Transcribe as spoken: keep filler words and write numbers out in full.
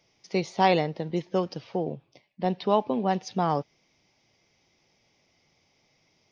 stay silent and be thought a fool, than to open one's mouth